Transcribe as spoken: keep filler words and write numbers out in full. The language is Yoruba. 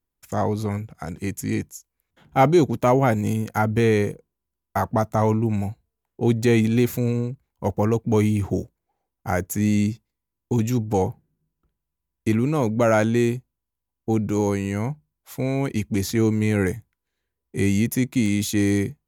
thousand eighty-eight. Abẹ́òkúta wà ní abẹ́ àpáta Olúmọ. Ó jẹ́ ilé fún ọ̀pọ̀lọpọ̀ ihò àti ojúbọ. Ìlú náà gbára lé odò Ọ̀yán fún ìpèsè omi rẹ̀, èyí tí kìí ṣe